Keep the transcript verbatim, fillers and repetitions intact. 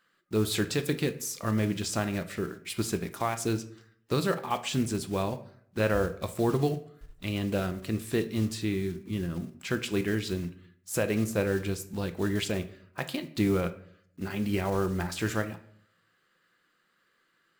Those certificates, or maybe just signing up for specific classes, those are options as well that are affordable and um, can fit into, you know, church leaders and settings that are just like where you're saying, I can't do a ninety hour master's right now.